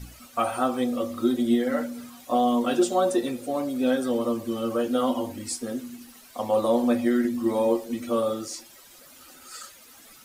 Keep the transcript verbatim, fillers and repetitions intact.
are having a good year. Um, I just wanted to inform you guys on what I'm doing right now. I'm beasting. I'm allowing my hair to grow out because